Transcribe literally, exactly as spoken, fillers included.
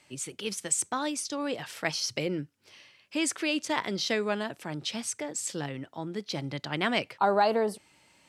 that gives the spy story a fresh spin. Here's creator and showrunner Francesca Sloan on the gender dynamic. Our writers